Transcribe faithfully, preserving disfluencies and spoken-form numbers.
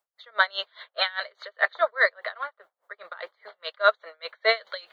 extra money, and it's just extra work. Like, I don't have to freaking buy two makeups and mix it. Like,